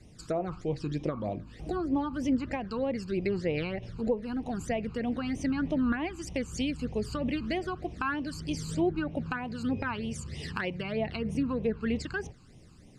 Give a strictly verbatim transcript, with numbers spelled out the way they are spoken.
está na força de trabalho. Com os novos indicadores do I B G E, o governo consegue ter um conhecimento mais específico sobre desocupados e subocupados no país. A ideia é desenvolver políticas